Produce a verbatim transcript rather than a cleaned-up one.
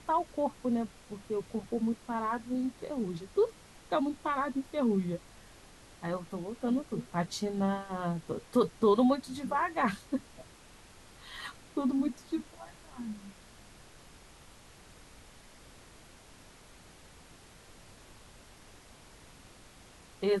adaptar o corpo, né? Porque o corpo muito parado enferruja. Tudo fica muito parado enferruja. Aí eu tô voltando tudo. Patinar. Tô, tô, tudo muito devagar. Tudo muito devagar.